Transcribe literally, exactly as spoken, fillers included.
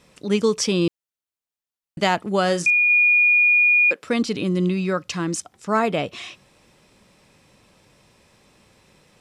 legal team that was printed in the New York Times Friday.